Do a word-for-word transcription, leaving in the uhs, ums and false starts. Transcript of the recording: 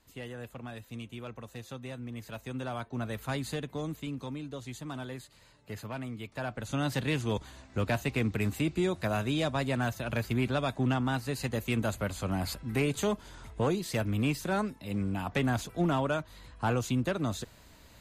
ya de forma definitiva el proceso de administración de la vacuna de Pfizer con cinco mil dosis semanales que se van a inyectar a personas de riesgo, lo que hace que en principio cada día vayan a recibir la vacuna más de setecientas personas. De hecho, hoy se administra en apenas una hora a los internos.